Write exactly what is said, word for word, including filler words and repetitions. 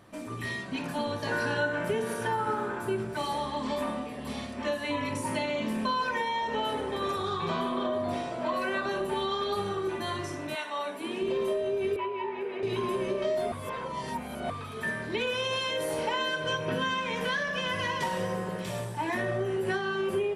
Because I've heard this song before, the lyrics say forevermore, forevermore those memories. Please have them played again, and I